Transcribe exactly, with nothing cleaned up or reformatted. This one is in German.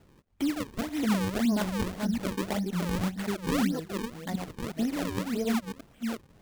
Diese Zustimmung macht die Transresidenten einer zivilen Regierung